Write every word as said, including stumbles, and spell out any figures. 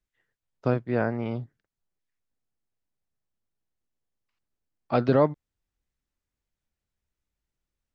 طيب يعني اضرب.